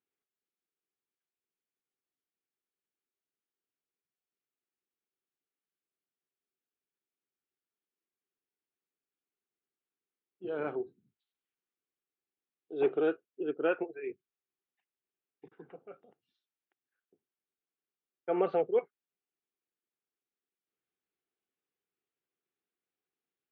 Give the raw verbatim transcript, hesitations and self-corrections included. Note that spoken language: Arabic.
يا لهوي! ذكريات ذكريات مؤذية. كام مرسى مطروح؟